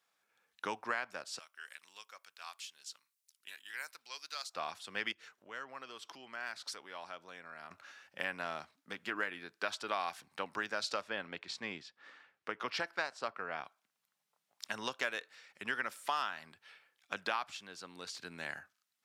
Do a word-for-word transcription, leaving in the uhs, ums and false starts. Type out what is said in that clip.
Go grab that sucker and look up adoptionism. You know, you're going to have to blow the dust off. So maybe wear one of those cool masks that we all have laying around and uh, get ready to dust it off. Don't breathe that stuff in and make you sneeze. But go check that sucker out and look at it, and you're going to find adoptionism listed in there.